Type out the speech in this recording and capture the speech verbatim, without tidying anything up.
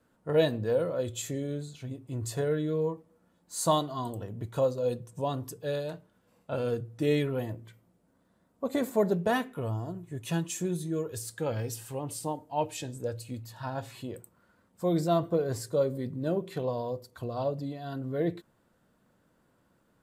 render, I choose interior sun only because I want a, a day render. Okay, for the background, you can choose your skies from some options that you have here. For example, a sky with no cloud, cloudy and very